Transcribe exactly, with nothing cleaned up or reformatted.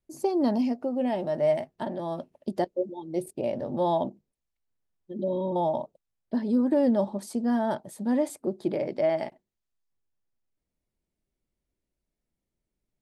せんななひゃくぐらいまで、あの、いたと思うんですけれども、あの、まあ夜の星が素晴らしく綺麗で、